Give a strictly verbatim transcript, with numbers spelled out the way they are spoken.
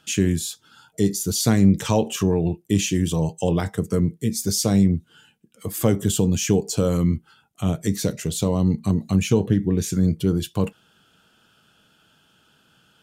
issues. It's the same cultural issues or, or lack of them. It's the same focus on the short term, uh, et cetera. So I'm, I'm I'm sure people listening to this podcast